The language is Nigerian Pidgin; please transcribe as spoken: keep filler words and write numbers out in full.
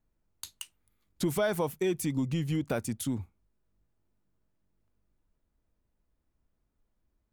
two-five of eighty go give you thirty-two.